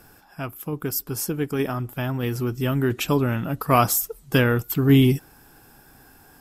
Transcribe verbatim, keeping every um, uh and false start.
have focused specifically on families with younger children across their three